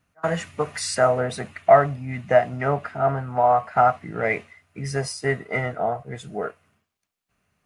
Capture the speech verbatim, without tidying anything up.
Scottish booksellers argued that no common law copyright existed in an author's work.